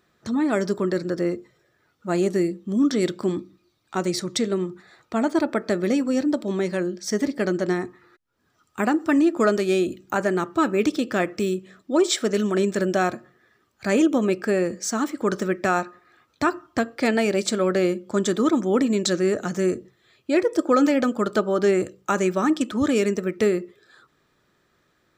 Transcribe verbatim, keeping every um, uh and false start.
சத்தமாய் அழுது கொண்டிருந்தது. வயது மூன்று இருக்கும். அதை சுற்றிலும் பலதரப்பட்ட விலை உயர்ந்த பொம்மைகள் சிதறி கிடந்தன. அடம் பண்ணிய குழந்தையை அதன் அப்பா வேடிக்கை காட்டி ஓய்ச்சுவதில் முனைந்திருந்தார். ரயில் பொம்மைக்கு சாவி கொடுத்து விட்டார். டக் டக் என இறைச்சலோடு கொஞ்ச தூரம் ஓடி நின்றது அது. எடுத்து குழந்தையிடம் கொடுத்தபோது அதை வாங்கி தூர எறிந்துவிட்டு,